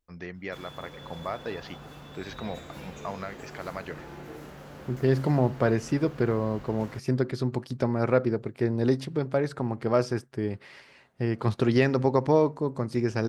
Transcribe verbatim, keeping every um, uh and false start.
de enviarla para que combata y así. Entonces es como a a una escala mayor. Que es como parecido, pero como que siento que es un poquito más rápido, porque en el Age of Empires como que vas este, eh, construyendo poco a poco, consigues